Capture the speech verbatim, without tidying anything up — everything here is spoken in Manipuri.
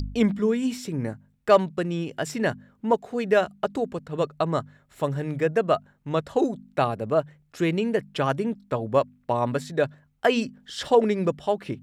ꯏꯝꯄ꯭ꯂꯣꯌꯤꯁꯤꯡꯅ ꯀꯝꯄꯅꯤ ꯑꯁꯤꯅ ꯃꯈꯣꯏꯗ ꯑꯇꯣꯞꯄ ꯊꯕꯛ ꯑꯃ ꯐꯪꯍꯟꯒꯗꯕ ꯃꯊꯧ ꯇꯥꯗꯕ ꯇ꯭ꯔꯦꯅꯤꯡꯗ ꯆꯥꯗꯤꯡ ꯇꯧꯕ ꯄꯥꯝꯕꯁꯤꯗ ꯑꯩ ꯁꯥꯎꯅꯤꯡꯕ ꯐꯥꯎꯈꯤ ꯫